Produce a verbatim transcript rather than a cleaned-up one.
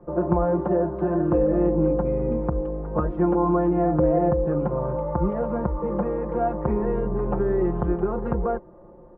В моем сердце ледники, почему мы не вместе вновь? Нежность тебе, как Эдельвейс, живет и под...